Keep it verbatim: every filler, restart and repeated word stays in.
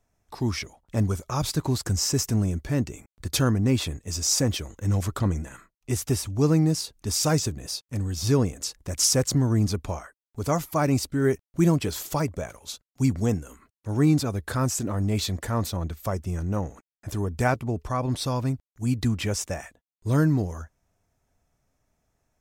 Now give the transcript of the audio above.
crucial. And with obstacles consistently impending, determination is essential in overcoming them. It's this willingness, decisiveness, and resilience that sets Marines apart. With our fighting spirit, we don't just fight battles, we win them. Marines are the constant our nation counts on to fight the unknown. And through adaptable problem solving, we do just that. Learn more